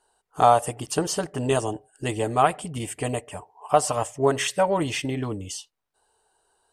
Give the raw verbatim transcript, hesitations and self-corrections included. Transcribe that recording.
Ah tagi d tamsalt-nniḍen, d agama i k-id-yefkan akka, ɣas ɣef wannect-a ur yecni Lunis.